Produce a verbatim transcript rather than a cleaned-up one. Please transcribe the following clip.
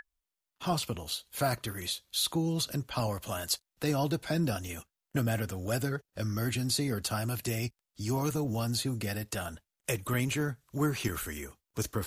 Hospitals, factories, schools, and power plants, they all depend on you. No matter the weather, emergency, or time of day, you're the ones who get it done. At Grainger, we're here for you with professional